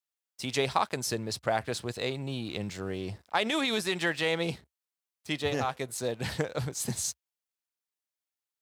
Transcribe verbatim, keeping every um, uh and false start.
T J Hawkinson missed practice with a knee injury. I knew he was injured, Jamie. T J Hawkinson. Was this?